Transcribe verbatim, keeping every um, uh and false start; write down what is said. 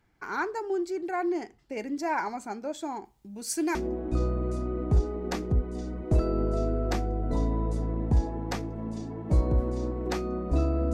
ஆந்த மூஞ்சின்றான்னு தெரிஞ்சா அவன் சந்தோஷம் புஸ்ஸுனா.